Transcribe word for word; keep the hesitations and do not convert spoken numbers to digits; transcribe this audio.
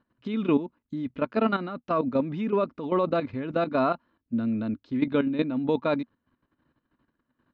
ವಕೀಲರು ಈ ಪ್ರಕರಣನ ತಾವು ಗಂಭೀರವಾಗಿ ತಗೊಳ್ಳೋದಾಗಿ ಹೇಳಿದಾಗ ನಂಗೆ ನನ್ನ ಕಿವಿಗಳನ್ನೇ ನಂಬೋಕಾಗಿ